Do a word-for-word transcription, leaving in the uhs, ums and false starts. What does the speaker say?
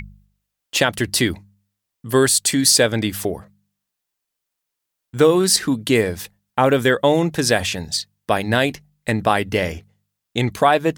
Chapter two, verse two seventy-four. Those who give out of their own possessions by night and by day, in private